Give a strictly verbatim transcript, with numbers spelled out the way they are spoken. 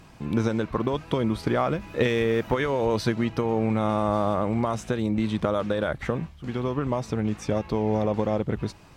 design del prodotto industriale, e poi ho seguito una, un master in digital art direction. Subito dopo il master ho iniziato a lavorare per questo